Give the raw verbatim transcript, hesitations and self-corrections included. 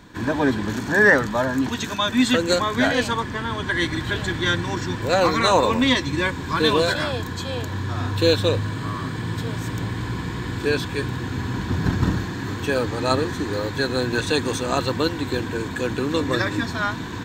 Hindi ko lagi bagi pwede or bara ni. Kuci kama research kama wele sabak kana मतलब agriculture या नोर show अगर और नहीं है दिखदार खाने होता है छह सौ छह सौ के छह बना रहे थे जैसे को आज बंद के कंटिन्यू बंद